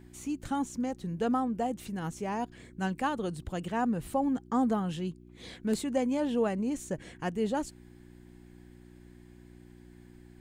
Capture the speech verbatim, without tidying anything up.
s'ils transmettent une demande d'aide financière dans le cadre du programme Faune en danger. M. Daniel Johannis a déjà